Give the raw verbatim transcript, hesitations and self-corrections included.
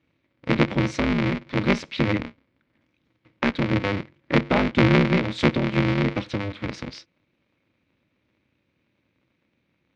et de prendre cinq minutes pour respirer. À ton réveil, elle parle de te lever en sautant du lit et partir dans tous les sens.